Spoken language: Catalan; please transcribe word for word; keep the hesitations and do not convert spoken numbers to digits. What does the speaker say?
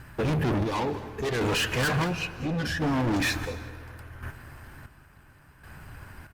L'editorial era d'esquerres i nacionalista.